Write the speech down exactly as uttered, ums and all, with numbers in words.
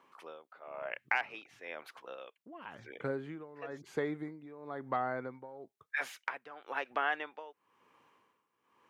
Club card. I hate Sam's Club. Why? Because you don't like saving. You don't like buying in bulk. That's, I don't like buying in bulk.